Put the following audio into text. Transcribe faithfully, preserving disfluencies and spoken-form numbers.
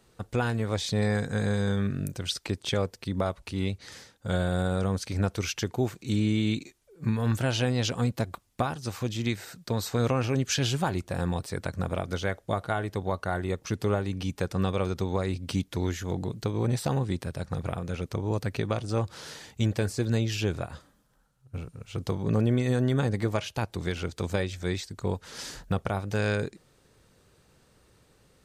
na planie właśnie y, te wszystkie ciotki, babki y, romskich naturszczyków i mam wrażenie, że oni tak bardzo wchodzili w tą swoją rolę, że oni przeżywali te emocje tak naprawdę, że jak płakali, to płakali, jak przytulali Gitę, to naprawdę to była ich Gituś, w ogóle. To było niesamowite tak naprawdę, że to było takie bardzo intensywne i żywe. Że, że to, no nie, nie mają takiego warsztatu, wiesz, że w to wejść, wyjść, tylko naprawdę